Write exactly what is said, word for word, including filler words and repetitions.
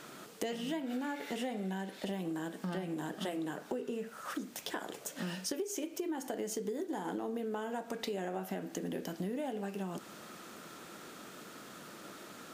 Det regnar, regnar, regnar, mm. regnar, regnar och är skitkallt. Mm. Så vi sitter ju mestadels i bilen och min man rapporterar var femtio minuter att nu är det elva grader.